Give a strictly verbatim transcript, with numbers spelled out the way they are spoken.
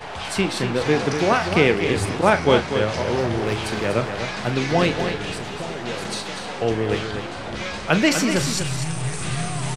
teaching that the, the black areas, the black word there, all relate together, and the white areas all relate. And this is a